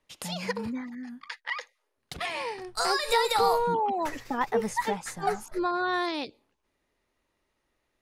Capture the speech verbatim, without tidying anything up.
Oh no no! Shot of espresso. So smart.